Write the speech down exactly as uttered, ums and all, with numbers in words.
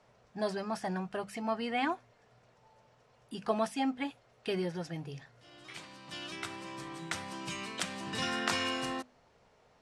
Nos vemos en un próximo video y como siempre, que Dios los bendiga.